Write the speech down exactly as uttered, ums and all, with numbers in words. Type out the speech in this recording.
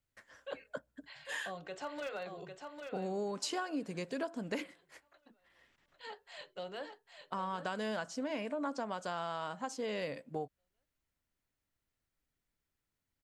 어, 그러니까 찬물 어, 말고. 그러니까 찬물 말고. 오, 취향이 되게 뚜렷한데? 너는? 아, 나는 아침에 일어나자마자 사실 뭐